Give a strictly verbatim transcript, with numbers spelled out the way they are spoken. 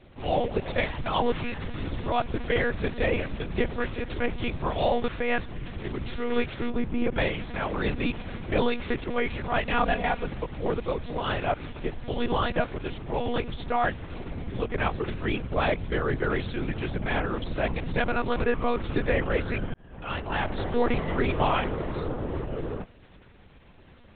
all the technologies brought to bear today and the difference it's making for all the fans, you would truly, truly be amazed. Now we're in the filling situation right now. That happens before the boats line up, get fully lined up for this rolling start. Looking out for the green flag very, very soon. It's just a matter of seconds. Seven unlimited boats today racing. Nine laps, forty-three miles.